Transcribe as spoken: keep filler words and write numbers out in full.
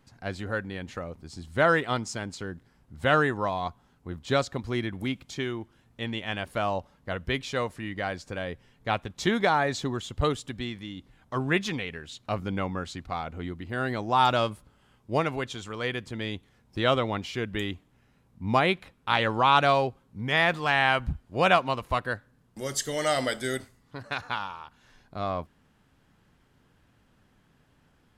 as you heard in the intro. This is very uncensored, very raw. We've just completed week two in the N F L. Got a big show for you guys today. Got the two guys who were supposed to be the originators of the No Mercy Pod, who you'll be hearing a lot of, one of which is related to me. The other one should be Mike Iarato, Mad Lab. What up, motherfucker? What's going on, my dude? uh,